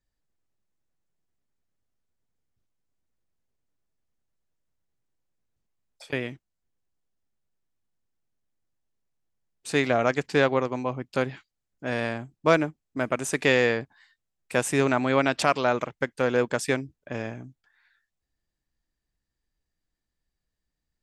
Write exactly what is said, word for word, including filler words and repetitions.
Sí, sí, la verdad que estoy de acuerdo con vos, Victoria. Eh, bueno, me parece que, que ha sido una muy buena charla al respecto de la educación. Eh,